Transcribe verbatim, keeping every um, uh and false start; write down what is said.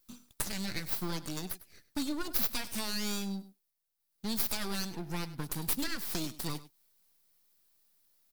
three or four days, but you want to start carrying, you start wearing red buttons, not fake, like